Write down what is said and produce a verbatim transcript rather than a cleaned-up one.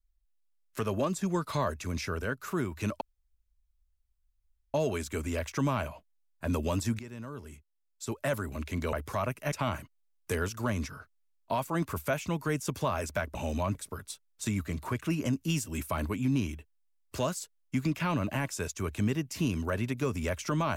For the ones who work hard to ensure their crew can always go the extra mile, and the ones who get in early so everyone can go by product at time, there's Grainger, offering professional-grade supplies backed by home experts so you can quickly and easily find what you need. Plus, you can count on access to a committed team ready to go the extra mile